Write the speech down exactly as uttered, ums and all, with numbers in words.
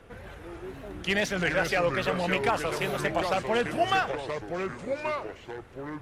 ¿Quién es el desgraciado que llamó a mi casa haciéndose pasar por el Puma?